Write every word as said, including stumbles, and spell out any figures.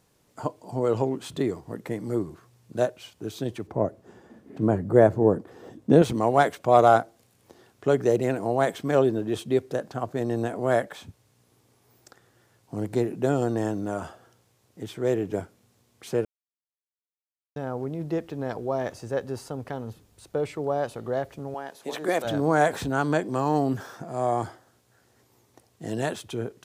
Well, hold it still where it can't move. That's the essential part to make a graph work. This is my wax pot. I plug that in at my wax melting and I just dip that top end in that wax. When I get it done, and uh, it's ready to set. Now, when you dipped in that wax, is that just some kind of special wax or grafting wax? What it's grafting wax, and I make my own, uh, and that's to